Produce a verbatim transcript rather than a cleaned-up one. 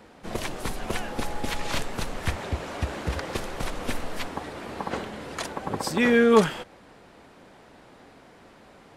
That's you.